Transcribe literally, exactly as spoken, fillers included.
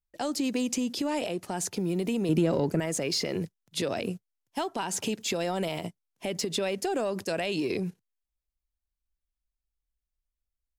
L G B T Q I A plus community media organisation, Joy. Help us keep Joy on air. Head to joy dot org dot a u.